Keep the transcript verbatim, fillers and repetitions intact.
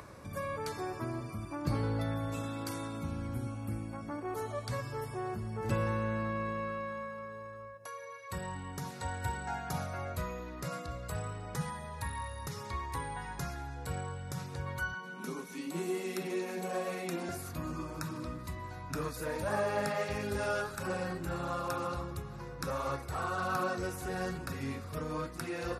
Door sy heilige naam, laat alles in die groot heel